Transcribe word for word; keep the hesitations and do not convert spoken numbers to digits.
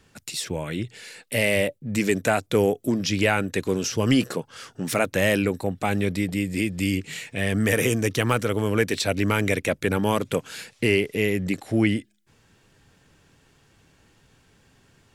fatti suoi, è diventato un gigante con un suo amico, un fratello, un compagno di, di, di, di eh, merenda, chiamatelo come volete, Charlie Munger, che è appena morto e, e di cui